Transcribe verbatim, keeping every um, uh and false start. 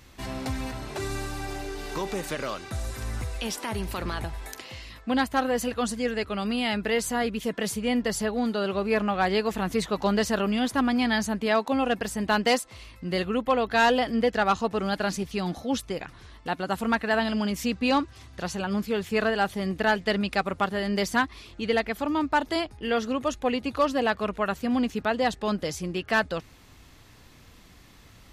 COPE Ferrol. Estar informado. Buenas tardes. El consejero de Economía, Empresa y vicepresidente segundo del Gobierno gallego, Francisco Conde, se reunió esta mañana en Santiago con los representantes del Grupo Local de Trabajo por una Transición Justa, la plataforma creada en el municipio tras el anuncio del cierre de la central térmica por parte de Endesa y de la que forman parte los grupos políticos de la Corporación Municipal de Aspontes, sindicatos,